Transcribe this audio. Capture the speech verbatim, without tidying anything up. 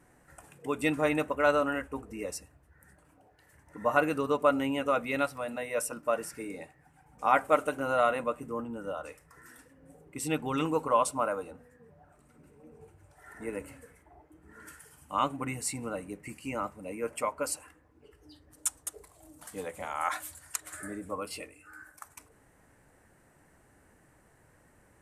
वो जिन भाई ने पकड़ा था उन्होंने टुक दिया ऐसे। तो बाहर के दो दो पर नहीं है, तो अब ये ना समझना ये असल पर इसके ही हैं। आठ पर तक नज़र आ रहे हैं, बाकी दो नहीं नज़र आ रहे। किसी ने गोल्डन को क्रॉस मारा है वजन, ये देखें। आँख बड़ी हसीन बनाई है, फीकी आँख बनाई है और चौकस है। ये देखें, आ मेरी बबल शेरी।